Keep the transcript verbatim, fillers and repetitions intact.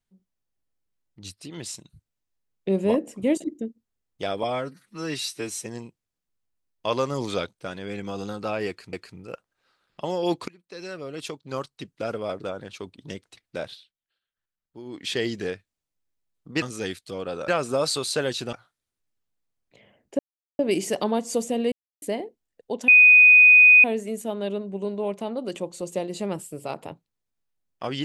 Ciddi misin? Va- Evet, gerçekten. ya vardı da işte senin alana uzaktı, hani benim alana daha yakın yakındı. Ama o kulüpte de böyle çok nerd tipler vardı, hani çok inek tipler. Bu şeydi. Biraz zayıftı orada. Biraz daha sosyal açıdan. Tabii işte amaç sosyalleşse o tarz insanların bulunduğu ortamda da çok sosyalleşemezsin zaten. Abi